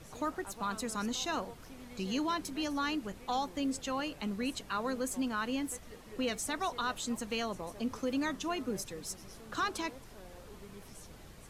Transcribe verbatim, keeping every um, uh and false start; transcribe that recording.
corporate sponsors on the show. Do you want to be aligned with all things Joy and reach our listening audience? We have several options available, including our Joy Boosters. Contact